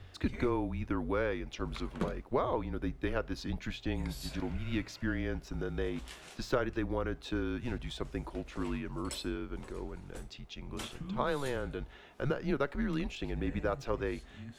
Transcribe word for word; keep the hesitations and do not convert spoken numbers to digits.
this could go either way in terms of like, wow, you know, they, they had this interesting digital media experience, and then they decided they wanted to, you know, do something culturally immersive and go and, and teach English in Thailand, and, and that, you know, that could be really interesting, and maybe that's how they